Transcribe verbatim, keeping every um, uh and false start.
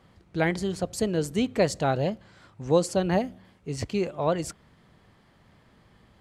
planet से जो सबसे नज़दीक का स्टार है वो सन है इसकी, और इस